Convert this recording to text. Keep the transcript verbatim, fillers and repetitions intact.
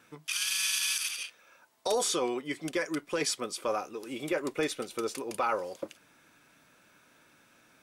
Also, you can get replacements for that little. You can get replacements for this little barrel.